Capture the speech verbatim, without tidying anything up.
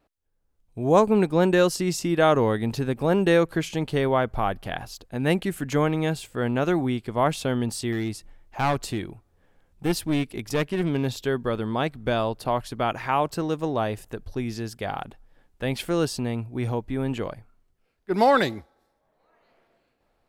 Welcome to Glendale C C dot org and to the Glendale Christian K Y podcast, and thank you for joining us for another week of our sermon series, How To. This week, Executive Minister Brother Mike Bell talks about how to live a life that pleases God. Thanks for listening. We hope you enjoy. Good morning.